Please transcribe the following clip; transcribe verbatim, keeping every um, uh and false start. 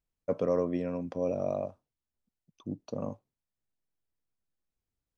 Però rovinano un po' la tutto, no?